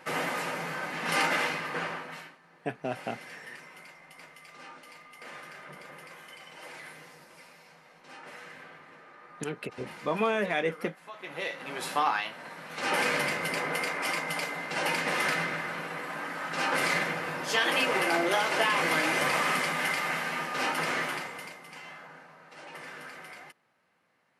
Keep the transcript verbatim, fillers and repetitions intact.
Ok, vamos a dejar este. He was fine. Johnny would have loved that one.